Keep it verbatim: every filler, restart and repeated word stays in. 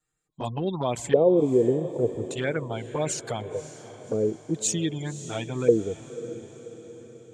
Manon waard fjouwer jier lang konfrontearre mei boarstkanker, mei útsiedingen nei de lever.